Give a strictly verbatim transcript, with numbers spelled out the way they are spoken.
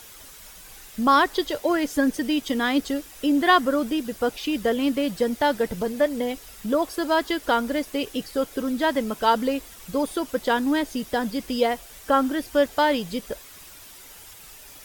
मार्च च होए संसदी चुनाएं च इंदिरा बरोधी विपक्षी दलें दे जनता गठबंधन ने लोकसभा च कांग्रेस दे इक सौ त्रुंजा दे मकाबले दो सौ पचानुए सीटां जित्तियै कांग्रेस पर भारी जित्त